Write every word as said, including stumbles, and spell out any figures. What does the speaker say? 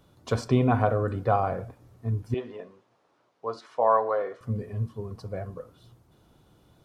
Justina had already died, and Vivian was far away from the influence of Ambrose.